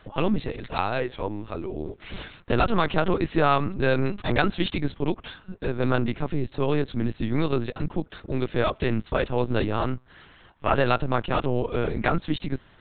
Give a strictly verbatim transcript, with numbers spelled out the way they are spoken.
Hallo Michael. Hi Tom, hallo. Der Latte Macchiato ist ja ähm, ein ganz wichtiges Produkt, äh, wenn man die Kaffeehistorie, zumindest die jüngere, sich anguckt. Ungefähr ab den zweitausender Jahren war der Latte Macchiato äh, ein ganz wichtiges